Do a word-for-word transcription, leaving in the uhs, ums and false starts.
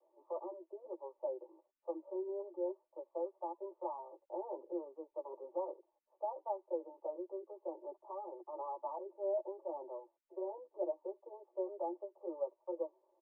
for unbeatable savings, from premium gifts to show-stopping flowers and irresistible desserts. Start by saving thirty-three percent with time on our body care and candles. Then get a fifteen spin bunch of tulips for just